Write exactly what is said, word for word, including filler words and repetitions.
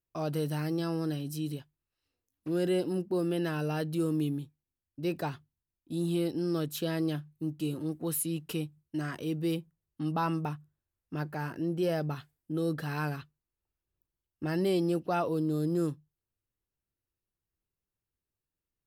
ọdịda anyanwụ Naịjirịa nwere mkpa omenala dị omimi dịka ihe nnọchianya nke nkwụsi ike na ebe mgbamba maka ndị Egba n'oge agha, ma na-enyekwa onyinyo